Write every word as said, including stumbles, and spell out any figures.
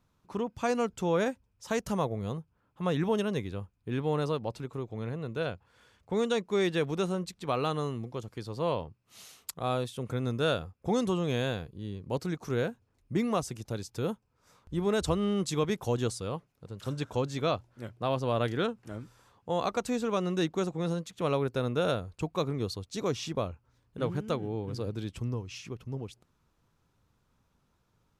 그룹 파이널 투어의 사이타마 공연, 아마 일본이라는 얘기죠. 일본에서 머틀리 크루 공연을 했는데 공연장 입구에 이제 무대 사진 찍지 말라는 문구가 적혀 있어서 아 좀 그랬는데 공연 도중에 이 머틀리 크루의 믹 마스 기타리스트, 이분의 전 직업이 거지였어요. 하여튼 전직 거지가 네. 나와서 말하기를 네. 어 아까 트윗을 봤는데 입구에서 공연 사진 찍지 말라고 그랬다는데 조카 그런 게 없어. 찍어 씨발 이라고 음, 했다고. 그래서 애들이 존나 씨발 존나 멋있다.